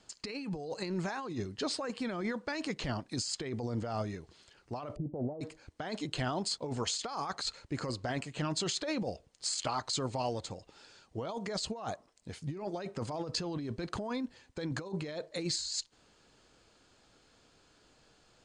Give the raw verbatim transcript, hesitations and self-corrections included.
stable in value, just like, you know, your bank account is stable in value. A lot of people like bank accounts over stocks because bank accounts are stable. Stocks are volatile. Well, guess what? If you don't like the volatility of Bitcoin, then go get a